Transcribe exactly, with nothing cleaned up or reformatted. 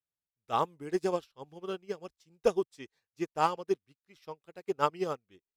দাম বেড়ে যাওয়ার সম্ভাবনা নিয়ে আমার চিন্তা হচ্ছে যে তা আমাদের বিক্রির সংখ্যাটাকে নামিয়ে আনবে।